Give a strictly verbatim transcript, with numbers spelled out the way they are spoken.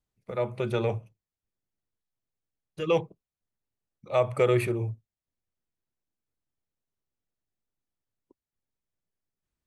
पर अब तो चलो। चलो, आप करो शुरू।